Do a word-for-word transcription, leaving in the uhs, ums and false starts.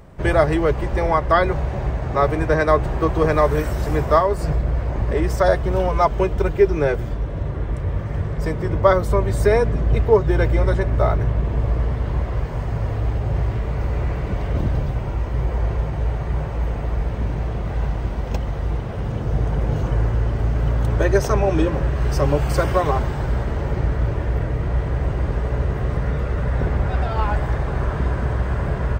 Beira Rio aqui tem um atalho na Avenida Reinaldo, doutor Reinaldo Cimentalzi, e sai aqui no, na Ponte Tranqueiro Neve, sentido bairro São Vicente e Cordeiro, aqui onde a gente tá, né? Pega essa mão mesmo, essa mão que sai pra lá.